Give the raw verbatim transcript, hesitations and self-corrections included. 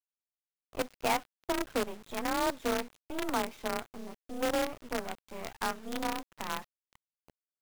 Its guests included General George C. Marshall and the theater director Alvina Cass.